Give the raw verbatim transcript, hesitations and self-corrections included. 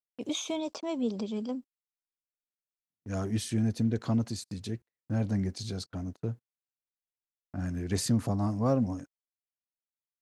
Üst yönetime bildirelim. Ya üst yönetimde kanıt isteyecek. Nereden getireceğiz kanıtı? Yani resim falan var mı?